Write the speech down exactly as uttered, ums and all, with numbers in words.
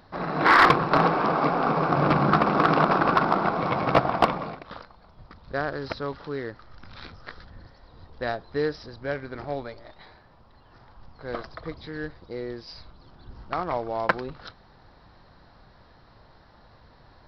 That is so clear that this is better than holding it, because the picture is not all wobbly.